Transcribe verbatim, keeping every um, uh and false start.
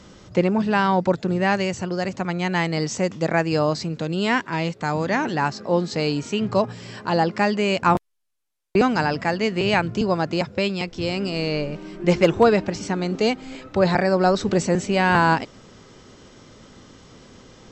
Tenemos la oportunidad de saludar esta mañana en el set de Radio Sintonía, a esta hora, las once y cinco, al alcalde, al alcalde de Antigua, Matías Peña, quien eh, desde el jueves precisamente pues ha redoblado su presencia